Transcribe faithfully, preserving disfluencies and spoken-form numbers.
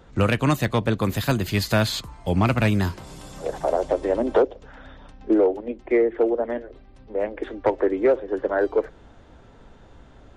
Lo reconoce a COPE el concejal de fiestas, Omar Braina. Estarà pràcticament tot. L'únic que segurament veiem que és un poc perillós és el tema del cost